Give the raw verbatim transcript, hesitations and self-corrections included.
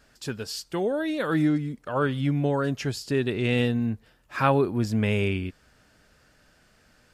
to the story, or are you are you more interested in how it was made?